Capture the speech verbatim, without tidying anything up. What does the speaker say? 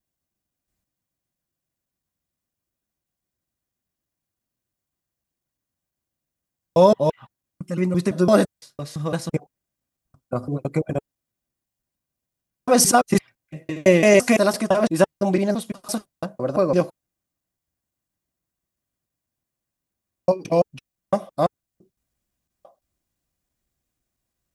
Oh, oh, viste tu voz, sabes, sabes, es que las que sabes y sabes vienen los pasos, ¿verdad? Juego. Oh, oh, oh.